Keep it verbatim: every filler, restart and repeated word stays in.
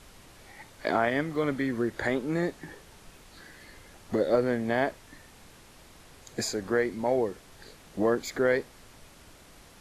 I am going to be repainting it, but other than that, it's a great mower. Works great.